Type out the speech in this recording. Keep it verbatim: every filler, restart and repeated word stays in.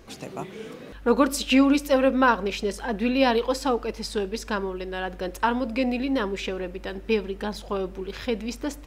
ხდება. Როგორც ჟიურის წევრებმა აღნიშნეს, ადვილი არ იყო საუკეთესოების გამოვლენა, რადგან წარმოდგენილი ნამუშევრებიდან ბევრი განსხვავებული ხედვის და